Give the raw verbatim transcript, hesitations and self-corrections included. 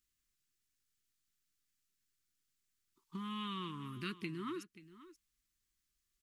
はあ、だってな。